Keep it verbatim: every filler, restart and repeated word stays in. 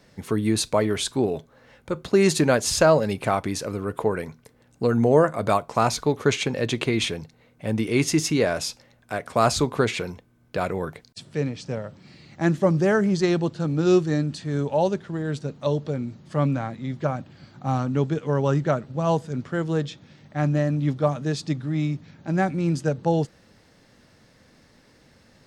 for use by your school, but please do not sell any copies of the recording. Learn more about classical Christian education and the A C C S at classical christian dot org. It's finished there. And from there, he's able to move into all the careers that open from that. You've got uh, no bit, or well, you've got wealth and privilege, and then you've got this degree, and that means that both